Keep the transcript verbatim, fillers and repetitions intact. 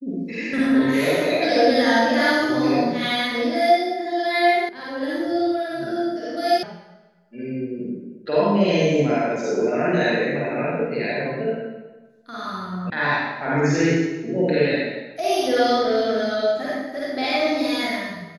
OK Ví nè. dụ như là Phi Long, Hùng, OK. Hà, Mỹ Linh, Taylor, à, Hồ Lan Hương, Hồ Lan Hương, Tử My. Ừm, có nghe nhưng mà thật sự mà nói là để mà nói thích thì Hải không thích. Ờ. À, Hòa Minzy cũng OK nè. Ý được được được, thích thích bé đó nha.